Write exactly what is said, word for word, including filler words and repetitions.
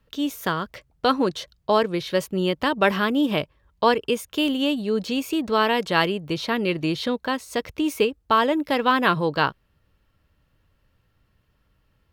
की साख, पहुंच और विश्वसनीयता बढ़ानी है और इसके लिए यू जी सी द्वारा जारी दिशा निर्देशों का सख्ती से पालन करवाना होगा।